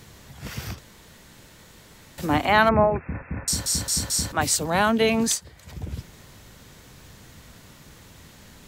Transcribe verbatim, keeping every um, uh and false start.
my animals, my surroundings.